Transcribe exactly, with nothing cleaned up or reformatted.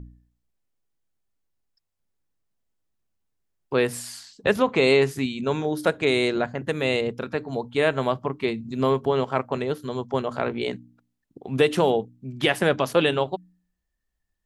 Pues es lo que es y no me gusta que la gente me trate como quiera, nomás porque yo no me puedo enojar con ellos, no me puedo enojar bien. De hecho, ya se me pasó el enojo.